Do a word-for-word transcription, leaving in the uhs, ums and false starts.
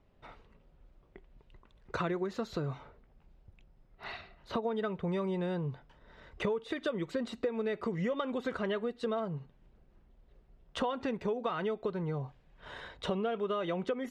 가려고 했었어요. 석원이랑 동영이는 겨우 칠 점 육 센티미터 때문에 그 위험한 곳을 가냐고 했지만 저한텐 겨우가 아니었거든요. 전날보다 영 점 일